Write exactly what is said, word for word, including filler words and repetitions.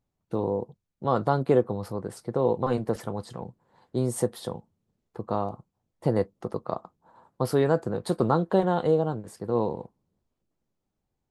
と、まあ、ダンケルクもそうですけど、まあ、インターステラーもちろん、インセプションとか、テネットとか、まあ、そういう、なんていうの、ちょっと難解な映画なんですけど、